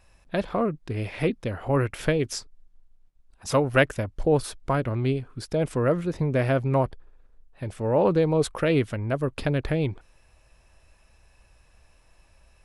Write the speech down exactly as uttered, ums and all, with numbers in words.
At heart they hate their horrid fates, and so wreak their poor spite on me, who stand for everything they have not, and for all they most crave and never can attain.